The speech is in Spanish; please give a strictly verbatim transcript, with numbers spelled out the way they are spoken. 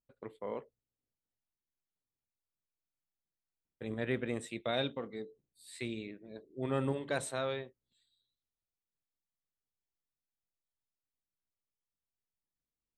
por favor. Primero y principal, porque sí, uno nunca sabe.